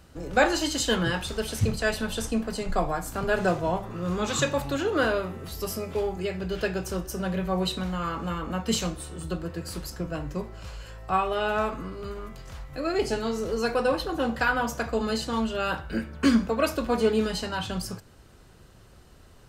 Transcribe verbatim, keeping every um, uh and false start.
Bardzo się cieszymy. Przede wszystkim chciałyśmy wszystkim podziękować standardowo. Może się powtórzymy w stosunku jakby do tego, co, co nagrywałyśmy na, na, na tysiąc zdobytych subskrybentów, ale jakby wiecie, no, zakładałyśmy ten kanał z taką myślą, że po prostu podzielimy się naszym sukcesem.